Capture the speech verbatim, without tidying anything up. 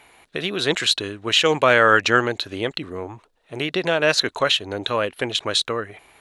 That he was interested was shown by our adjournment to the empty room, and he did not ask a question until I had finished my story.